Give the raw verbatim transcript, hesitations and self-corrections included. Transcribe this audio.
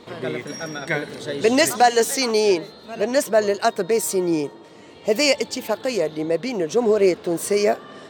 بالنسبة للصينيين، بالنسبة للأطباء الصينيين، هذه اتفاقية اللي ما بين الجمهورية التونسية